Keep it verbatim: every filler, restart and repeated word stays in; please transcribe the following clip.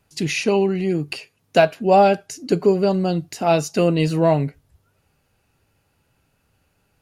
to show Luke that what the government has done is wrong.